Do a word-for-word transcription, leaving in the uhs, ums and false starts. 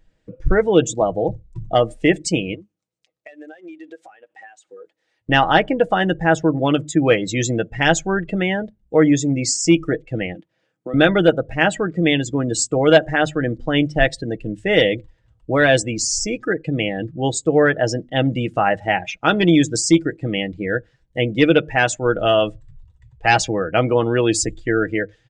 the privilege level of fifteen, and then I need to define a password. Now, I can define the password one of two ways, using the password command or using the secret command. Remember that the password command is going to store that password in plain text in the config, whereas the secret command will store it as an M D five hash. I'm going to use the secret command here and give it a password of password. I'm going really secure here.